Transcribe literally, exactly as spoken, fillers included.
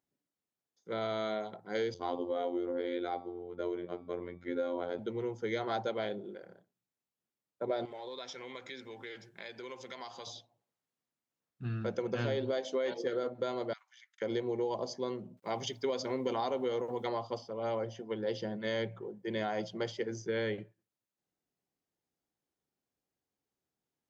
فهيصعدوا بقى ويروحوا يلعبوا دوري أكبر من كده، وهيقدموا لهم في جامعة تبع ال... تبع الموضوع ده عشان هم كسبوا كده، هيقدموا لهم في جامعة خاصة. فأنت امم متخيل فاهم. بقى شوية شباب بقى ما بيعرفوش يتكلموا لغة أصلا، ما بيعرفوش يكتبوا أساميهم بالعربي، ويروحوا جامعة خاصة بقى ويشوفوا العيشة هناك والدنيا عايش ماشية إزاي.